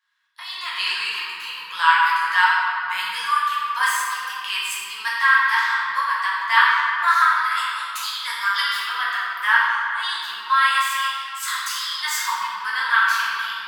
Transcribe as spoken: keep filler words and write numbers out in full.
ꯑꯩꯅ ꯔꯦꯜꯋꯦꯒꯤ booking clerk ꯑꯗꯨꯗ ꯕꯦꯡꯒꯂꯣꯔꯒꯤ ꯕꯁꯀꯤ ꯇꯤꯀꯦꯠꯁꯤꯡꯒꯤ ꯃꯇꯥꯡꯗ ꯍꯪꯕ ꯃꯇꯝꯗ ꯃꯍꯥꯛꯅ ꯑꯩꯕꯨ ꯊꯤꯅ ꯉꯥꯡꯂꯛꯈꯤꯕ ꯃꯇꯝꯗ ꯑꯩꯒꯤ ꯃꯥꯏ ꯑꯁꯤ ꯁꯥꯊꯤꯅ ꯁꯥꯎꯅꯤꯡꯕꯅ ꯉꯥꯡꯁꯤꯟꯈꯤ꯫